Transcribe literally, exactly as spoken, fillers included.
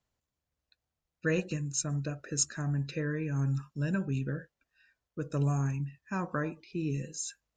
Reagan summed up his commentary on Lina Weaver with the line, "How right he is".